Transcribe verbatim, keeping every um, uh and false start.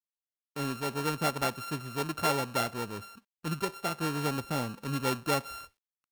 And he's like, we're going to talk about the Sixers. Let me call up Doc Rivers. And he gets Doc Rivers on the phone, and he like gets